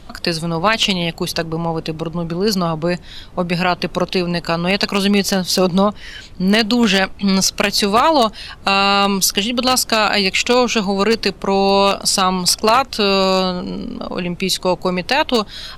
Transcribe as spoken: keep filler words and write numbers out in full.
факти, звинувачення, якусь, так би мовити, брудну білизну, аби обіграти противника. Ну, я так розумію, це все одно не дуже спрацювало. Скажіть, будь ласка, якщо вже говорити про сам склад Олімпійського комітету,